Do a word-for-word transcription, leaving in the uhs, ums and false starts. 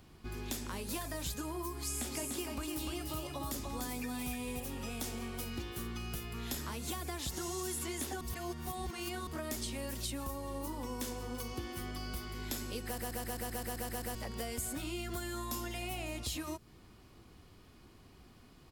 А я дождусь, каких бы ни был он планет. А я дождусь звезду, ее прочерчу. И как, как, как, как, как, как, как, тогда я с ним и улечу.